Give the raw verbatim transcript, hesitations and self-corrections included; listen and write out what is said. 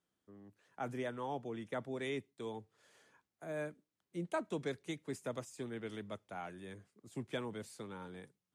Adrianopoli, Caporetto. Eh, intanto perché questa passione per le battaglie sul piano personale?